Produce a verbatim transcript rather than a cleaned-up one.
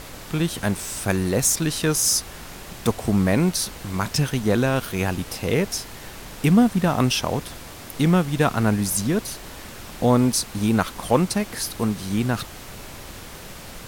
ein verlässliches Dokument materieller Realität immer wieder anschaut, immer wieder analysiert und je nach Kontext und je nach